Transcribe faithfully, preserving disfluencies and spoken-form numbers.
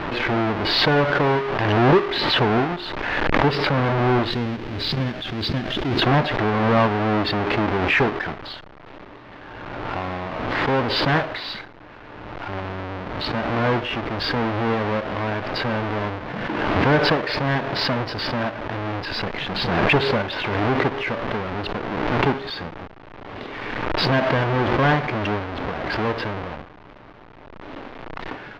through the circle and ellipse tools, this time using the snaps for the snaps automatically rather than using keyboard shortcuts. Uh, for the snaps, um, snap modes, you can see here that I have turned on vertex snap, center snap and intersection snap, just those three. We could try to do others, but we'll keep it simple. Snap down here is black and join is black, so they're turned on.